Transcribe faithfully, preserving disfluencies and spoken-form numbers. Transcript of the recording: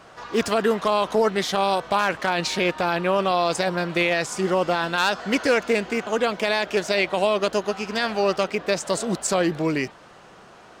Itt vagyunk a Kornisa párkánysétányon, az em em dé es irodánál. Mi történt itt? Hogyan kell elképzeljék a hallgatók, akik nem voltak itt ezt az utcai bulit?